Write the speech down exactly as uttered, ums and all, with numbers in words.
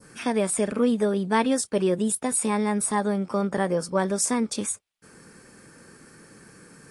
deja de hacer ruido y varios periodistas se han lanzado en contra de Oswaldo Sánchez.